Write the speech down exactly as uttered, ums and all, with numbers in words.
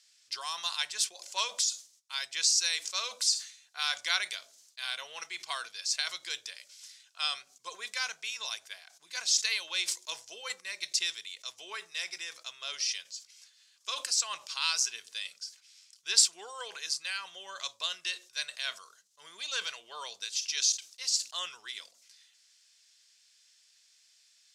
drama. I just want, folks, I just say, folks, I've got to go. I don't want to be part of this. Have a good day. Um, but we've got to be like that. We've got to stay away from, avoid negativity, avoid negative emotions. Focus on positive things. This world is now more abundant than ever. I mean, we live in a world that's just, it's unreal.